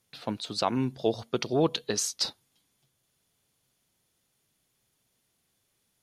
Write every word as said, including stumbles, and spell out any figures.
vom Zusammenbruch bedroht ist.